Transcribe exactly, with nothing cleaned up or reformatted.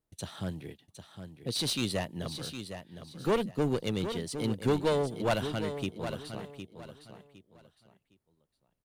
It's a hundred. It's a hundred. Let's just use that number. Let's just use that number. Go to Google Images and Google what a hundred people. What a hundred people looks like.